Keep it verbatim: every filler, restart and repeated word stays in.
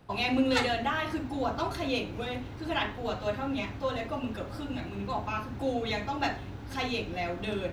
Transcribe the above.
ไงมึงเลยเดินได้คือกลัวต้องเขย่งเว้ยคือขนาดกลัวตัวเท่านี้ตัวเล็กกว่ามึงเกือบครึ่งอ่ะมึงบอกป่ะคือกูยังต้องแบบเขย่งแล้วเดิน